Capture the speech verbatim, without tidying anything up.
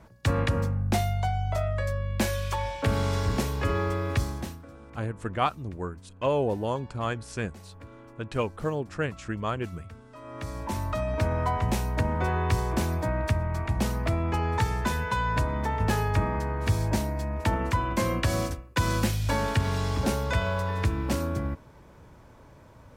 I had forgotten the words, oh, a long time since, until Colonel Trench reminded me.